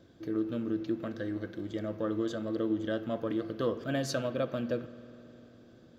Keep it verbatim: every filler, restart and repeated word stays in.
ખેડૂતનું મૃત્યુ પણ થયું હતું, જેનો પડઘો સમગ્ર ગુજરાતમાં પડ્યો હતો અને સમગ્ર પંથક